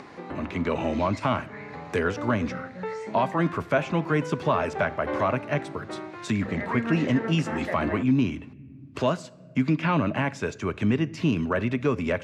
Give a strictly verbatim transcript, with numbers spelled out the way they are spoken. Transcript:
one can go home on time. There's Grainger, offering professional-grade supplies backed by product experts so you can quickly and easily find what you need. Plus, you can count on access to a committed team ready to go the extra